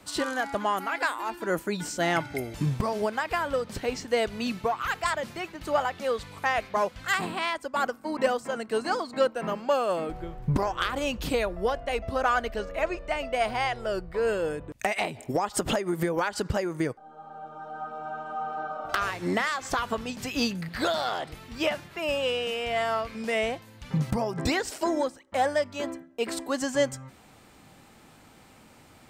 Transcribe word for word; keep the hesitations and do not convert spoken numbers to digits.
chilling at the mall and I got offered a free sample. Bro, when I got a little taste of that meat, bro, I got addicted to it like it was crack, bro. I had to buy the food they was selling because it was good than a mug. Bro, I didn't care what they put on it because everything they had looked good. Hey, hey, watch the plate reveal, watch the plate reveal. Alright, now it's time for me to eat good. You feel me? Bro, this food was elegant, exquisite.